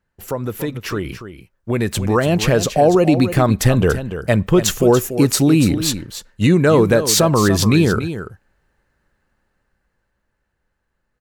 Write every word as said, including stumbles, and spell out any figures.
from the fig tree, when its branch has already become tender and puts forth its leaves, you know that summer is near.